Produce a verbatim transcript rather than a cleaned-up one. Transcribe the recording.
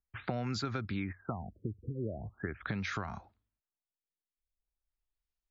Forms of abuse are to coercive control.